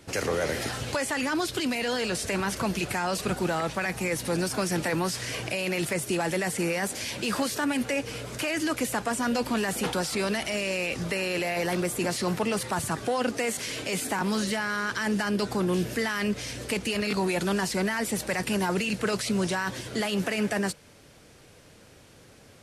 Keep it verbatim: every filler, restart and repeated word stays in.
interrogar aquí. Pues salgamos primero de los temas complicados, procurador, para que después nos concentremos en el Festival de las Ideas y justamente qué es lo que está pasando con la situación eh, de la, la investigación por los pasaportes. Estamos ya andando con un plan que tiene el gobierno nacional, se espera que en abril próximo ya la imprenta nacional